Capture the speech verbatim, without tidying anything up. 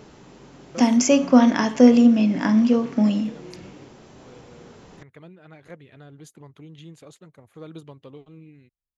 Tan Se Quan, Arthur Lim, and Ang Yoke Mooi. كان كمان انا غبي، انا لبست بنطلون جينز اصلا، كان المفروض البس بنطلون